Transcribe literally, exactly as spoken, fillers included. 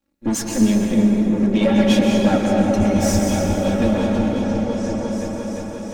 is communing with the action that takes a village.